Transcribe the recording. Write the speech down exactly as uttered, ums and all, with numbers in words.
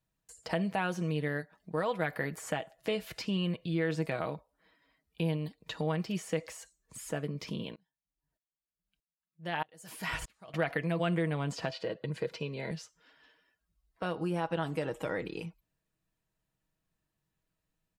ten thousand meter world record set fifteen years ago in twenty-six seventeen. That is a fast world record. No wonder no one's touched it in fifteen years. But we have it on good authority.